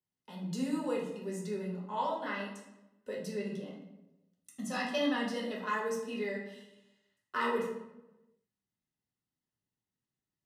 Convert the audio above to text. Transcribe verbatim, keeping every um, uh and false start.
and do what he was doing all night, but do it again. And so I can't imagine if I was Peter, I would